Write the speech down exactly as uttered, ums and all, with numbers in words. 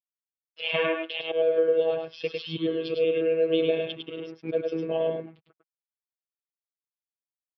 And six years later in a rematch against Memphis Mom.